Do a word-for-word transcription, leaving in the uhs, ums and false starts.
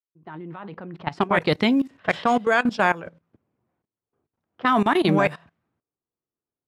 dans l'univers des communications ouais. marketing. Fait que ton brand gère là. Quand même. Ouais.